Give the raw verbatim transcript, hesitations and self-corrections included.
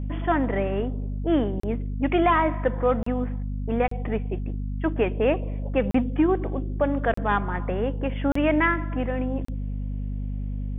Piston ray is utilized to produce electricity. શું કહે છે કે વિદ્યુત ઉત્પન્ન કરવા માટે કે સૂર્યના કિરણી